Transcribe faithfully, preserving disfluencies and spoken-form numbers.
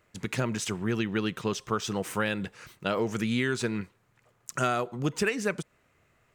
He's become just a really, really close personal friend uh, over the years. And uh, with today's episode,